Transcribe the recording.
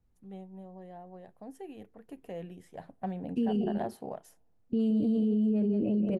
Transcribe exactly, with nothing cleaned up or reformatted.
Me, me voy a, voy a conseguir porque qué delicia. A mí me encantan Y, las uvas. y el, el